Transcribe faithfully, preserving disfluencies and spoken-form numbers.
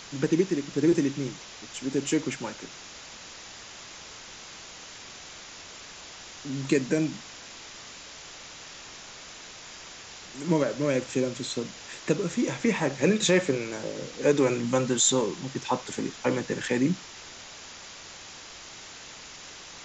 الكومباتيبيلتي الكومباتيبيلتي الاثنين بيتا تشيك وشمايكل جدا مرعب مرعب فعلا في الصد. طب في في حاجه، هل انت شايف ان ادوان فاندر سار ممكن يتحط في القائمه التاريخيه دي؟